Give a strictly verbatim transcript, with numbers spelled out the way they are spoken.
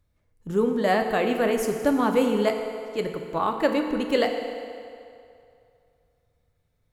ரூம்ல கழிவறை சுத்தமாவே இல்ல, எனக்கு பார்க்கவே பிடிக்கல.